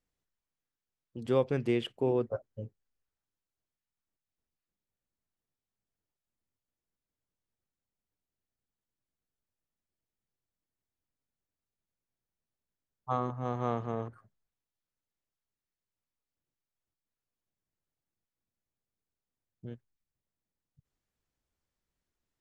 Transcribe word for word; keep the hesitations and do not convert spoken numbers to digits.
जो अपने देश को। हाँ हाँ हाँ हाँ। हम्म,